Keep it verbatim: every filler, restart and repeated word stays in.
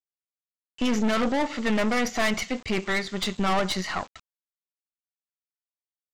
He is notable for the number of scientific papers which acknowledge his help.